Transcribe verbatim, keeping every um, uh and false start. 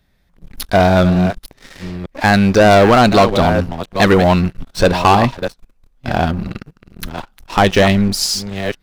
Um, and uh, when I'd logged on, everyone said hi. Um, hi James.